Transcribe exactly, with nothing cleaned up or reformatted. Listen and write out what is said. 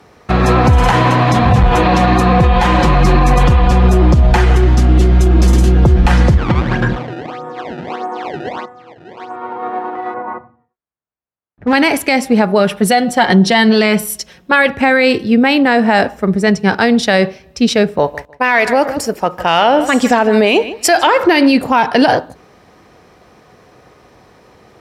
For my next guest, we have Welsh presenter and journalist Mharid Perry. You may know her from presenting her own show, T Show Fork. Mharid, welcome to the podcast. Thank you for having me. So I've known you quite a lot.